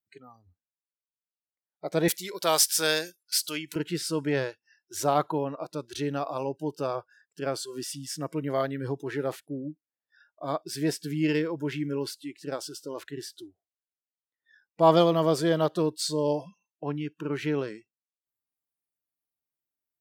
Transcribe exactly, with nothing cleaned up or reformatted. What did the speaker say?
k nám. A tady v té otázce stojí proti sobě zákon a ta dřina a lopota, která souvisí s naplňováním jeho požadavků, a zvěst víry o boží milosti, která se stala v Kristu. Pavel navazuje na to, co oni prožili.